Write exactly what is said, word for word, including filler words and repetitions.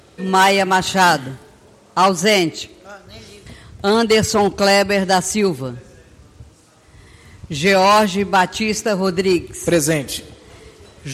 Maia Machado. Ausente. Anderson Kleber da Silva. George Batista Rodrigues. Presente.